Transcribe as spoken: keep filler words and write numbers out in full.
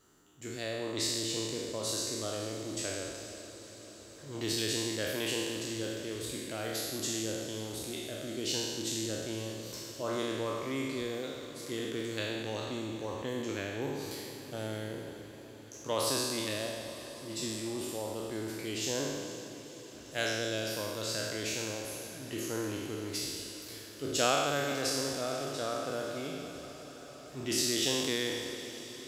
जो है वो डिस्टिलेशन के प्रोसेस के बारे में पूछा जाता है। डिस्टिलेशन की डेफिनेशन पूछ ली जाती है, उसकी टाइप्स पूछ ली जाती हैं, उसकी एप्लीकेशन पूछ ली जाती हैं और ये लेबॉर्ट्री के स्केल पे जो है बहुत ही इम्पोर्टेंट जो है वो प्रोसेस भी है which is use for the purification as well as for the separation of different liquid mixture. तो चार तरह की, जैसे मैंने कहा कि चार तरह की डिस्टिलेशन के